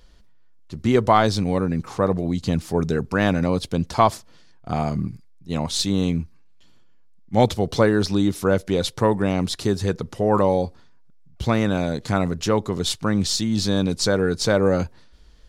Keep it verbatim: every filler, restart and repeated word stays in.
to be a Bison. What an incredible weekend for their brand. I know it's been tough, um, you know, seeing multiple players leave for F B S programs, kids hit the portal, playing a kind of a joke of a spring season, et cetera, et cetera.